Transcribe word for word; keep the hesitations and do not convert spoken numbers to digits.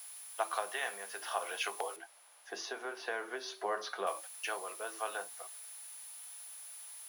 L-Akkademja titħarreġ ukoll fis-Civil Service Sports Club ġewwa l-Belt Valletta.